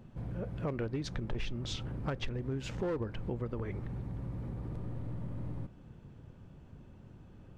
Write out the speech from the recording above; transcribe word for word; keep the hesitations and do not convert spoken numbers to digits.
uh, under these conditions actually moves forward over the wing.